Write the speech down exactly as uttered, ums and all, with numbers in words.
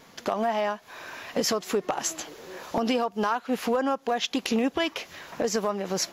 gegangen heuer. Es hat viel gepasst. Und ich habe nach wie vor noch ein paar Stückchen übrig. Also wenn wir was